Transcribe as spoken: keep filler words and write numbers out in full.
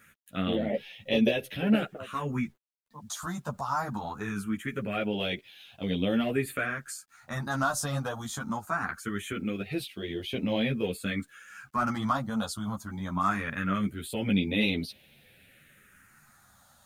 Um, right. And that's kind of how we treat the Bible. Is we treat the Bible like, I'm going to learn all these facts. And I'm not saying that we shouldn't know facts, or we shouldn't know the history, or shouldn't know any of those things. But I mean, my goodness, we went through Nehemiah, and I went through so many names.